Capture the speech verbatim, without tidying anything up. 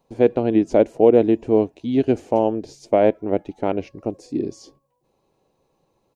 fällt noch in die Zeit vor der Liturgiereform des Zweiten Vatikanischen Konzils.